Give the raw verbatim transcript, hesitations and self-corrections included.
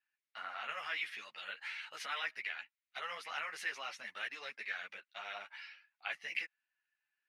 Uh, I don't know how you feel about it. Listen, I like the guy. I don't know his, I don't want to say his last name, but I do like the guy. But uh, I think it.